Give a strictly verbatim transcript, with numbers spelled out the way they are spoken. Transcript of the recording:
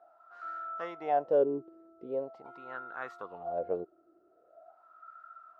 Hey, Danton. Dan, Dan, I still don't know how to